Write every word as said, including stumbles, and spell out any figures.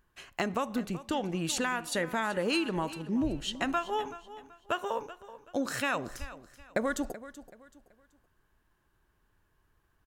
En wat doet die Tom? Die slaat zijn vader helemaal tot moes. En waarom? Waarom? Om geld. Er wordt ook